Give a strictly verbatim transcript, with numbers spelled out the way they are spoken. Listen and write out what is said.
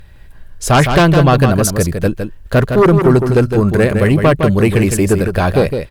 சாஷ்டாங்கமாக நமஸ்கரித்தல், கற்பூரம் கொளுத்துதல் போன்ற வழிபாட்டு முறைகளை செய்ததற்காக